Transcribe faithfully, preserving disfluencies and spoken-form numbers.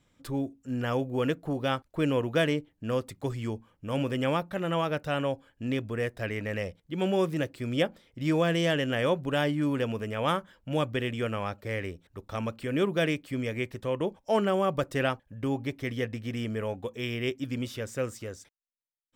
tu na uguo ni kuga kwina urugari no ti kuhiu no muthenya wa kana na wa gatano ni mbura itari nene. Jumamothi na kiumia riũa rĩarĩ nayo mbura yure muthenya wa mwambĩrĩrio na wa kerĩ. Ndukamakio ni urugari kiumia gĩkĩ tondu ona wambatĩra ndũngĩkĩria digiri mĩrongo ĩrĩ ithimi cia Celsius.